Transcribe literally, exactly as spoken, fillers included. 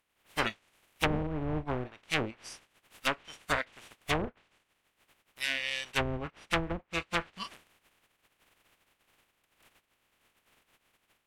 putting all over the case. Let's just practice a part. And uh, let's start up the first one.